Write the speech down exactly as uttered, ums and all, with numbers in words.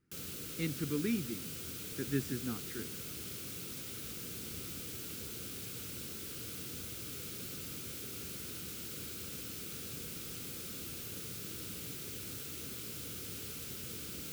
into believing that this is not true.